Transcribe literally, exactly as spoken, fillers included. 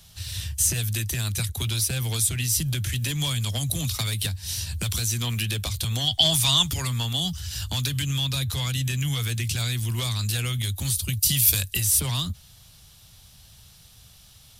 C F D T Interco de Sèvres sollicite depuis des mois une rencontre avec la présidente du département. En vain pour le moment. En début de mandat, Coralie Desnoux avait déclaré vouloir un dialogue constructif et serein.